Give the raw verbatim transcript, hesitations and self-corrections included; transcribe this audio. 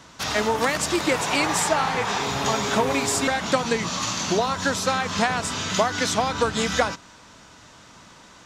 And Werenski gets inside on Cody Seact on the blocker side past Marcus Hogberg. You've got